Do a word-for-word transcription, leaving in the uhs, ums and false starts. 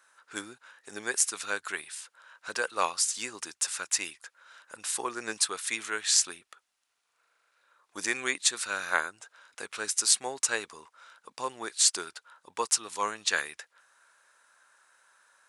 who, in the midst of her grief, had at last yielded to fatigue and fallen into a feverish sleep. Within reach of her hand they placed a small table, upon which stood a bottle of orangeade.